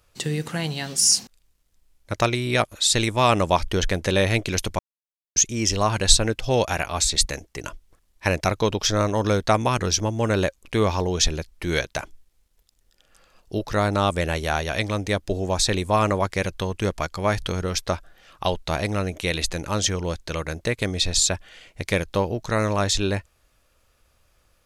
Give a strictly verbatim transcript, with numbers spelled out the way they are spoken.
to Ukrainians. Natalia Selivanova työskentelee henkilöstöpalvelussa Iisilahdessa nyt H R-assistenttina. Hänen tarkoituksenaan on löytää mahdollisimman monelle työhaluiselle työtä. Ukrainaa, venäjää ja englantia puhuva Selivanova kertoo työpaikkavaihtoehdoista, auttaa englanninkielisten ansioluetteloiden tekemisessä ja kertoo ukrainalaisille